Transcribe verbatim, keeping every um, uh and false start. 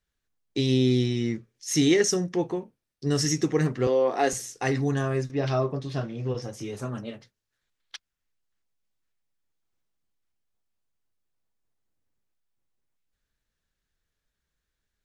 Y sí, eso un poco. No sé si tú, por ejemplo, has alguna vez viajado con tus amigos así de esa manera.